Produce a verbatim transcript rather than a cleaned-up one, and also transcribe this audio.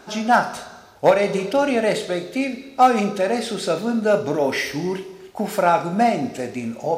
imaginat. Ori editorii respectivi au interesul să vândă broșuri cu fragmente din